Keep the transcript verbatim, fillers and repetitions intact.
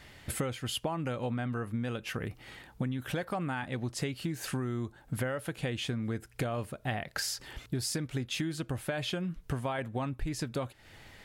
first responder or member of military. When you click on that, it will take you through verification with GovX. You'll simply choose a profession, provide one piece of document.